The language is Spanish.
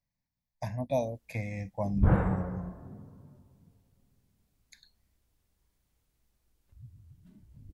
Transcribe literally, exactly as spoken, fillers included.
¿Has notado que cuando